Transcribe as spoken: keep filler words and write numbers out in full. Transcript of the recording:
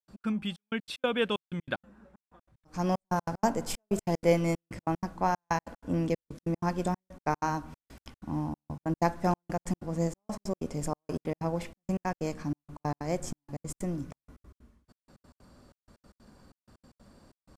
큰 비중을 취업에 뒀습니다. 간호사가 네, 취업이 잘 되는 그런 학과인 게 분명하기도 하니까 어, 그런 대학병원 같은 곳에서 소속이 돼서 일을 하고 싶은 생각에 간호과에 진학을 했습니다.